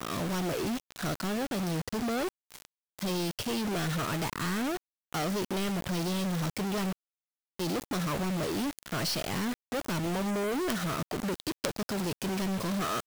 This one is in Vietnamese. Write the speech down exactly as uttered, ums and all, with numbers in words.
họ qua Mỹ, họ có rất là nhiều thứ mới. Thì khi mà họ đã ở Việt Nam một thời gian và họ kinh doanh, thì lúc mà họ qua Mỹ, họ sẽ rất là mong muốn là họ cũng được tiếp tục cái công việc kinh doanh của họ